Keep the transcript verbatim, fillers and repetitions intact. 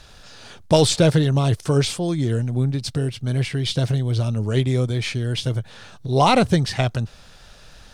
Both Stephanie and my first full year in the Wounded Spirits Ministry. Stephanie was on the radio this year. Stephanie, a lot of things happened.